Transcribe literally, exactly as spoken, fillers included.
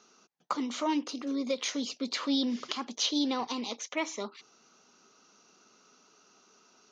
Confronted with the choice between cappuccino and espresso.